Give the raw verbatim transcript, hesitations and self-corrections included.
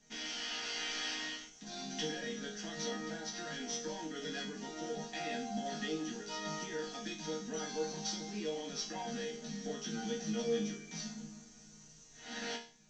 Today, the trucks are faster and stronger than ever before, and more dangerous. Here, a Bigfoot driver hooks a wheel on a straw bale. Fortunately, no injuries.